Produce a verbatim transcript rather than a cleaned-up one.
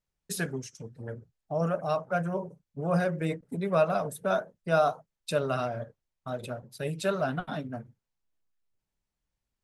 से बूस्ट होती है। और आपका जो वो है बेकरी वाला, उसका क्या चल रहा है हाल चाल? सही चल रहा है ना एकदम?